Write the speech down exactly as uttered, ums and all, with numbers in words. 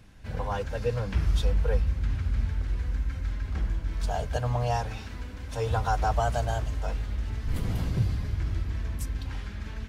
Pero kahit na ganun, siyempre, kahit anong mangyari, kayo lang katapatan namin, tol.